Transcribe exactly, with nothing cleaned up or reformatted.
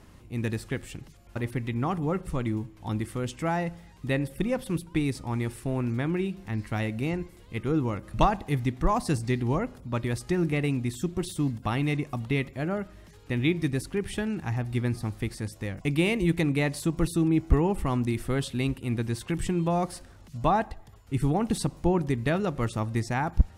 in the description. But if it did not work for you on the first try, then free up some space on your phone memory and try again, it will work. But if the process did work, but you are still getting the SuperSoup binary update error, then read the description, I have given some fixes there. Again, you can get SuperSoup Pro from the first link in the description box, but if you want to support the developers of this app,